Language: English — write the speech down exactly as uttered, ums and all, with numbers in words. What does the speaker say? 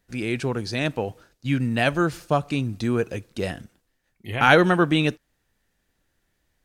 the age-old example, you never fucking do it again. Yeah. I remember being at